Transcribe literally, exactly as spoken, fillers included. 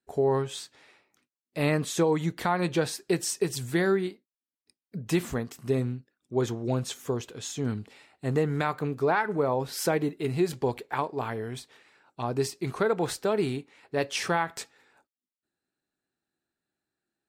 course. And so you kind of just, it's, it's very different than was once first assumed. And then Malcolm Gladwell cited in his book, Outliers, uh, this incredible study that tracked